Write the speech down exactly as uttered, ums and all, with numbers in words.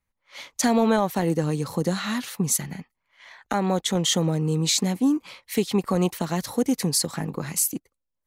تمام آفریده های خدا حرف میزنن. اما چون شما نمیشنوین، فکر میکنید فقط خودتون سخنگو هستید.